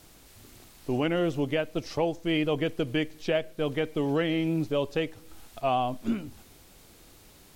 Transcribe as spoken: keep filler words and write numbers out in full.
The winners will get the trophy, they'll get the big check, they'll get the rings, they'll take um,